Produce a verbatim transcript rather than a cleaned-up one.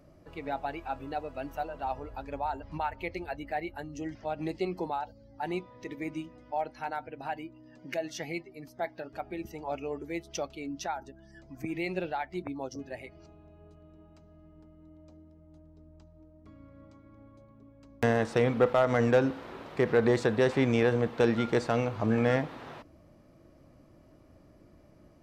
के व्यापारी अभिनव बंसल, राहुल अग्रवाल, मार्केटिंग अधिकारी अंजुल और नितिन कुमार, अनित त्रिवेदी और थाना प्रभारी गल शहीद इंस्पेक्टर कपिल सिंह और रोडवेज चौकी इंचार्ज वीरेंद्र राठी भी मौजूद रहे। संयुक्त व्यापार मंडल के प्रदेश अध्यक्ष श्री नीरज मित्तल जी के संग हमने